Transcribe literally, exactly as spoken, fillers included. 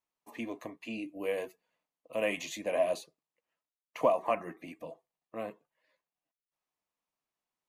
people compete with an agency that has twelve hundred people, right?